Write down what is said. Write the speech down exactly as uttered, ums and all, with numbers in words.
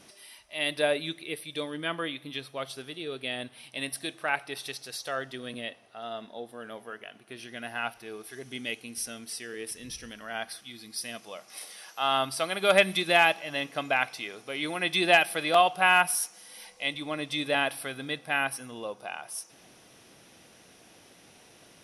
And uh, you, if you don't remember, you can just watch the video again, and it's good practice just to start doing it um, over and over again, because you're going to have to if you're going to be making some serious instrument racks using sampler. Um, so I'm going to go ahead and do that and then come back to you. But you want to do that for the all pass, and you want to do that for the mid pass and the low pass.